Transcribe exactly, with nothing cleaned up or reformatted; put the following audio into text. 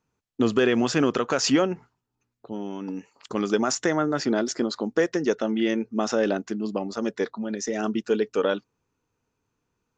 Nos veremos en otra ocasión con, con los demás temas nacionales que nos competen. Ya también más adelante nos vamos a meter como en ese ámbito electoral.